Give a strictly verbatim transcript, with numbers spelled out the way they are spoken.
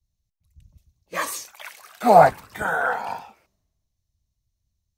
Yes! Good girl!